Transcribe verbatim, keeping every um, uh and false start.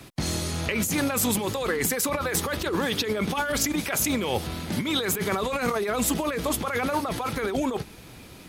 Enciendan sus motores, es hora de Scratch and Rich en Empire City Casino. Miles de ganadores rayarán sus boletos para ganar una parte de uno